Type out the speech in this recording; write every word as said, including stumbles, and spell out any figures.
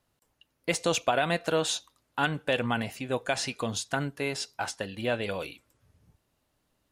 Estos parámetros han permanecido casi constantes hasta el día de hoy.